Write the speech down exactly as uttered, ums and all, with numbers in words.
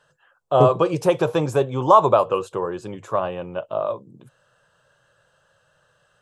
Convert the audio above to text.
Uh, but you take the things that you love about those stories and you try and uh,